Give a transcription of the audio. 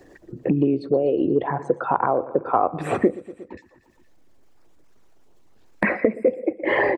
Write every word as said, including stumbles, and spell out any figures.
lose weight, you would have to cut out the carbs.